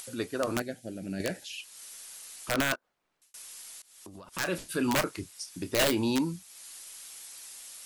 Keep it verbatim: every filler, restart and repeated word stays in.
قبل كده ونجح ولا ما نجحش، فانا عارف الماركت بتاعي مين